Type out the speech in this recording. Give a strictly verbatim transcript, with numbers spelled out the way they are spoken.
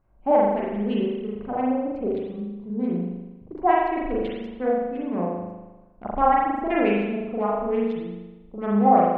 Hence I believe this kind invitation to me to tax your patience for a few moments upon consideration and cooperation from a moral